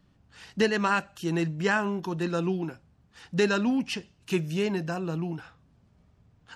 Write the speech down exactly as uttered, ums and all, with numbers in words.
delle macchie nel bianco della luna, della luce che viene dalla luna.